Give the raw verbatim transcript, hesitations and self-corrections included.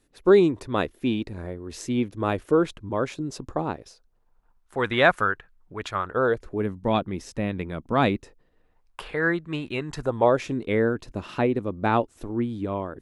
Springing to my feet, I received my first Martian surprise. For the effort, which on Earth would have brought me standing upright, carried me into the Martian air to the height of about three yards.